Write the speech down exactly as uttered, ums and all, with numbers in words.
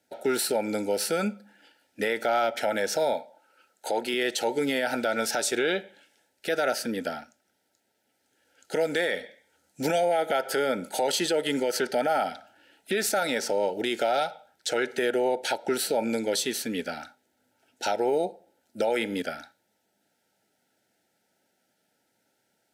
바꿀 수 없는 것은 내가 변해서 거기에 적응해야 한다는 사실을 깨달았습니다. 그런데 문화와 같은 거시적인 것을 떠나 일상에서 우리가 절대로 바꿀 수 없는 것이 있습니다. 바로 너입니다.